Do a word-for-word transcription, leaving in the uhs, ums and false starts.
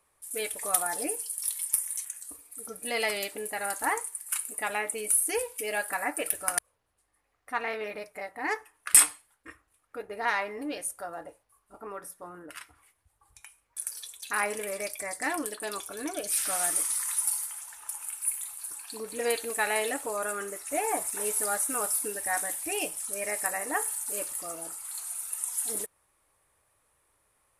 వేపుకోవాలి. గుడ్లు ఇలా వేపిన తర్వాత కళాయి తీసి వేరొక కళాయి పెట్టుకోవాలి. కళాయి వేడెక్కాక కొద్దిగా ఆయిల్ని వేసుకోవాలి. ఒక మూడు స్పూన్లు ఆయిల్ వేడెక్కాక ఉల్లిపాయ ముక్కల్ని వేసుకోవాలి. గుడ్లు వేపిన కళాయిలో కూర వండితే నీసు వాసన వస్తుంది కాబట్టి వేరే కళాయిలో వేపుకోవాలి.